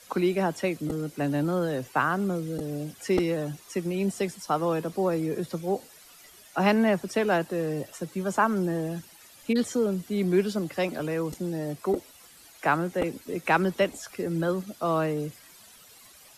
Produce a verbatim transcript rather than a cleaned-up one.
kollega har talt med blandt andet faren med, til, til den ene seksogtredive-årige, der bor i Østerbro. Og han fortæller, at altså, de var sammen hele tiden. De mødtes omkring at lave sådan god gammeldag, gammel dansk mad. Og